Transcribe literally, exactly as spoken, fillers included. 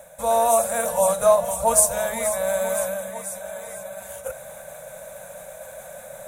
باه خدا حسینه